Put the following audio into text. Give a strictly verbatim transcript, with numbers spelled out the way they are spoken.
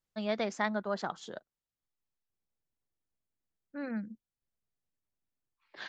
也得三个多小时。嗯。